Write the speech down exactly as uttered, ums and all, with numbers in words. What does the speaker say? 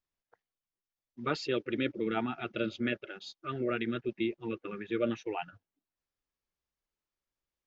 Va ser el primer programa a transmetre's en l'horari matutí en la televisió veneçolana.